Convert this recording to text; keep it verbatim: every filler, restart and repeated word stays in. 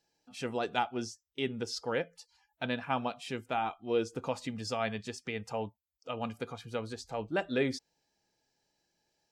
much of like that was in the script, and then how much of that was the costume designer just being told, I wonder if the costume designer was just told, let loose.